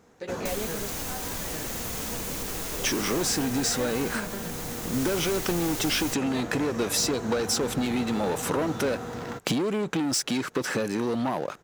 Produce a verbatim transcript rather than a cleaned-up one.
Чужой среди своих. Даже это неутешительное кредо всех бойцов невидимого фронта к Юрию Клинских подходило мало.